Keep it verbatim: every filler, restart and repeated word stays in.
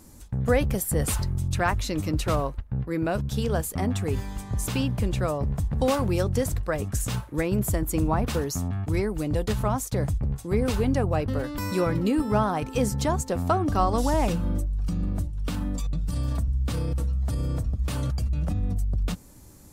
brake assist, traction control, remote keyless entry, speed control, four-wheel disc brakes, rain-sensing wipers, rear window defroster, rear window wiper. Your new ride is just a phone call away.